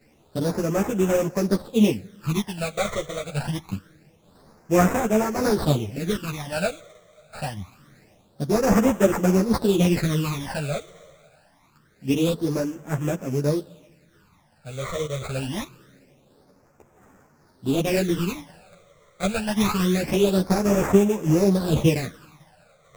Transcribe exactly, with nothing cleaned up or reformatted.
Karena sudah masuk di dalam konteks umum. Jadi tidak baca telah kita sebutkan. Puasa adalah amalan salih, bagian dari amalan salih. Tapi ada hadis dari sebagian istri Nabi Sallallahu Alaihi Wasallam, diriwayat Imam Ahmad, Abu Daud, An-Nasai dan selainnya. Dia dalam begini, Anna Nabi Sallallahu Alaihi Wasallam kana yasumu yawma Ashura.